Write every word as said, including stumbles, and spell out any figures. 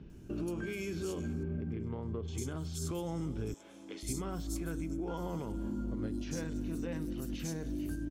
Il tuo viso ed il mondo si nasconde e si maschera di buono, come cerchio dentro cerchio.